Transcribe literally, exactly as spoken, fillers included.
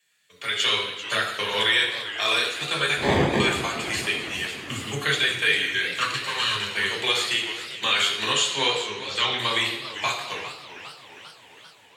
prečo traktor orie, ale potom aj také fakty z tej knihy. U každej tej, tej oblasti máš množstvo zaujímavých faktov.